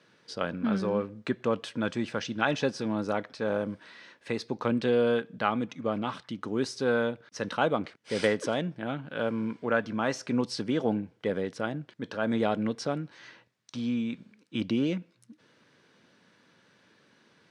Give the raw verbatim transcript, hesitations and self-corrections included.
sein. Also Mhm. gibt dort natürlich verschiedene Einschätzungen. Man sagt, ähm, Facebook könnte damit über Nacht die größte Zentralbank der Welt sein, ja, ähm, oder die meistgenutzte Währung der Welt sein, mit drei Milliarden Nutzern. Die Idee